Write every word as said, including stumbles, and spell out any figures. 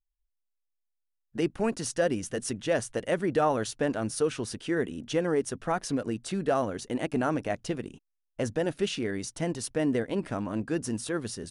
They point to studies that suggest that every dollar spent on Social Security generates approximately two dollars in economic activity, as beneficiaries tend to spend their income on goods and services